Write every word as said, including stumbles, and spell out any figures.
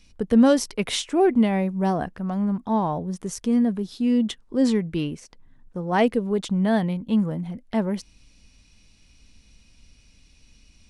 But the most extraordinary relic among them all was the skin of a huge lizard beast, the like of which none in England had ever seen.